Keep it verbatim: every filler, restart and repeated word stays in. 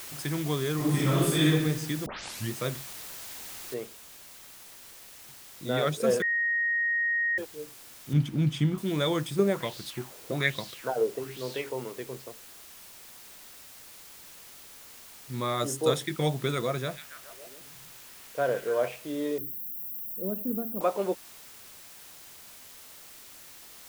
que seja um goleiro não seja reconhecido, sabe? Sim. E não, eu acho que tá é... certo. Um, um time com o Léo Ortiz não ganha a Copa, desculpa. Não ganha a Copa. Não, não tem, não tem como, não tem condição. Mas e, tu pô, acha que ele convoca o Pedro agora já? Cara, eu acho que... Eu acho que ele vai acabar convocando.